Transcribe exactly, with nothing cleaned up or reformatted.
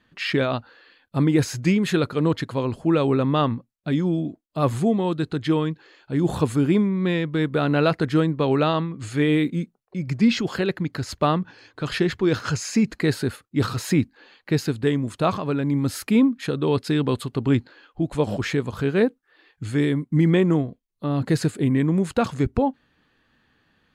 שהמייסדים של הקרנות שכבר הלכו לעולמם, היו, אהבו מאוד את הג'וינט, היו חברים בהנהלת הג'וינט בעולם, והקדישו חלק מכספם, כך שיש פה יחסית כסף, יחסית כסף די מובטח, אבל אני מסכים שהדור הצעיר בארצות הברית, הוא כבר חושב אחרת, וממנו הכסף איננו מובטח, ופה